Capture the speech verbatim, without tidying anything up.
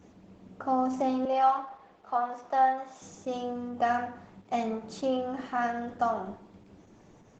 Koh Seng Leong, Constance Singam, and Chin Harn Tong.